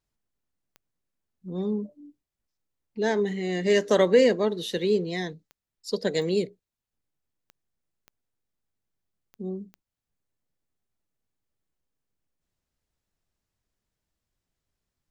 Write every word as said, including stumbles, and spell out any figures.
مم. لا، ما هي هي طربية برضو شيرين يعني، صوتها جميل. مم.